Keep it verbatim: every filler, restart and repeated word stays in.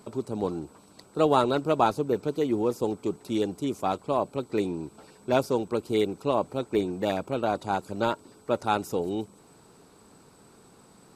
พระพุทธมนต์ระหว่างนั้นพระบาทสมเด็จพระเจ้าอยู่หัวทรงจุดเทียนที่ฝาครอบพระกลิ่งแล้วทรงประเคนครอบพระกลิ่งแด่พระราชาคณะประธานสงฆ์